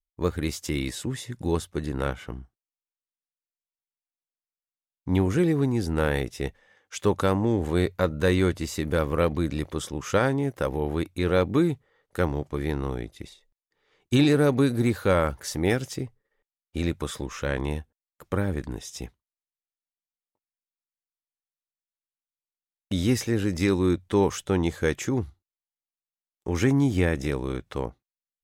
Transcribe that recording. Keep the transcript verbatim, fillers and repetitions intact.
во Христе Иисусе Господе нашим. Неужели вы не знаете, что кому вы отдаете себя в рабы для послушания, того вы и рабы, кому повинуетесь? Или рабы греха к смерти, или послушания к праведности? Если же делаю то, что не хочу, уже не я делаю то,